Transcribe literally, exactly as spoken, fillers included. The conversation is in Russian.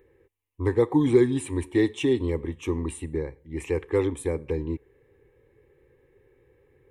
На какую зависимость и отчаяние обречем мы себя, если откажемся от дальнейшего?